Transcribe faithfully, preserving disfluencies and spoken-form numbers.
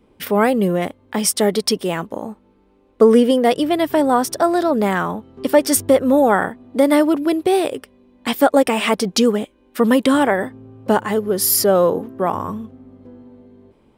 Before I knew it, I started to gamble, believing that even if I lost a little now, if I just bet more, then I would win big. I felt like I had to do it for my daughter, but I was so wrong.